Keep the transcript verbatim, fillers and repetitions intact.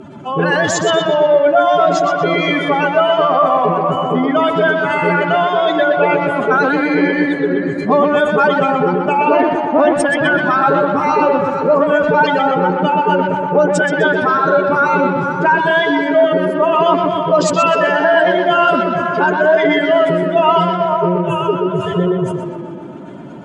عشق مولا شدی فدا ایران معنای مذهبی حب پیامبر حسین پرپر حب پیامبر حسین پرپر کرده ای رسوا دشمن ایران کرده ای رسوا